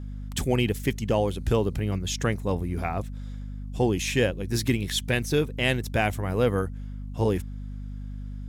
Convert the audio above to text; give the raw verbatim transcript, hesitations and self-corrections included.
twenty to fifty dollars a pill depending on the strength level you have. Holy shit, like this is getting expensive and it's bad for my liver. Holy